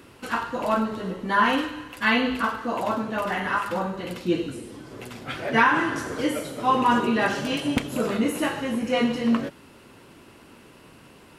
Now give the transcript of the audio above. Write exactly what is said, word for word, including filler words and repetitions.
Abgeordnete mit Nein, ein Abgeordneter oder eine Abgeordnete enthielten sich. Damit ist Frau Manuela Stetig zur Ministerpräsidentin